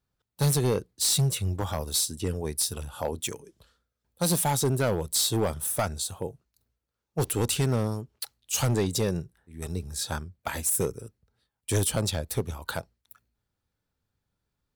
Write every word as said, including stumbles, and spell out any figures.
但这个心情不好的时间维持了好久，它是发生在我吃完饭的时候。我昨天呢穿着一件圆领衫，白色的，觉得穿起来特别好看。